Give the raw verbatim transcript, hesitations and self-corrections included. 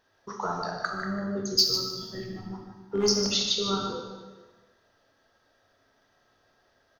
w'u Rwanda akaba n'umuvugizi wa Guverinoma Louise Mushikiwabo